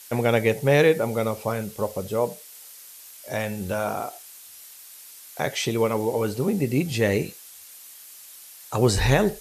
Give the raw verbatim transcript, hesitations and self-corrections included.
I'm gonna get married. I'm gonna find proper job. And uh, actually, when I wa- I was doing the D J, I was helped